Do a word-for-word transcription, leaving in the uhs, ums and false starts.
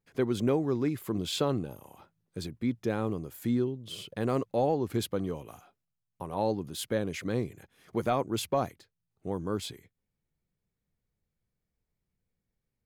There was no relief from the sun now, as it beat down on the fields and on all of Hispaniola, on all of the Spanish Main, without respite or mercy.